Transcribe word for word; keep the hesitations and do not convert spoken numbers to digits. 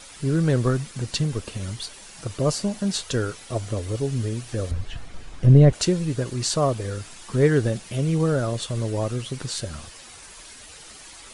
He remembered the timber camps, the bustle and stir of the little new village, and the activity that we saw there greater than anywhere else on the waters of the South.